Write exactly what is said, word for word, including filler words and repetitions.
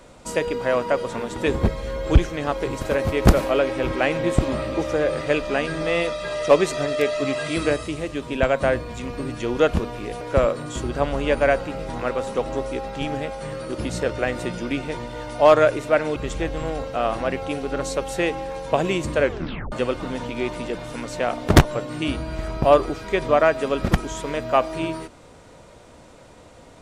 की भयावहता को समझते हुए पुलिस ने यहाँ पे इस तरह की एक अलग हेल्पलाइन भी शुरू की। उस हेल्पलाइन में चौबीस घंटे पूरी टीम रहती है जो कि लगातार जिनको भी ज़रूरत होती है का सुविधा मुहैया कराती है। हमारे पास डॉक्टरों की एक टीम है जो कि इस हेल्पलाइन से जुड़ी है और इस बारे में पिछले दिनों हमारी टीम की तरफ सबसे पहली इस तरह जबलपुर में की गई थी जब समस्या वहाँ पर थी और उसके द्वारा जबलपुर उस समय काफ़ी